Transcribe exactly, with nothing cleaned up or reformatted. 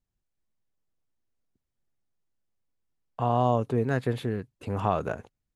哦，对，那真是挺好的。